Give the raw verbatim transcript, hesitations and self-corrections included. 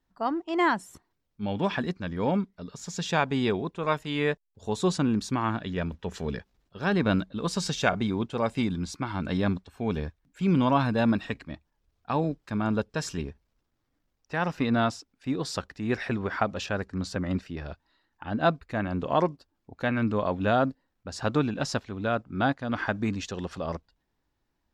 كم إيناس. موضوع حلقتنا اليوم القصص الشعبية والتراثية، وخصوصاً اللي بنسمعها أيام الطفولة. غالباً القصص الشعبية والتراثية اللي بنسمعها من أيام الطفولة في من وراها دائماً حكمة أو كمان للتسلية. تعرفي إيناس، في قصة كتير حلوة حاب أشارك المستمعين فيها عن أب كان عنده أرض وكان عنده أولاد، بس هدول للأسف الأولاد ما كانوا حابين يشتغلوا في الأرض.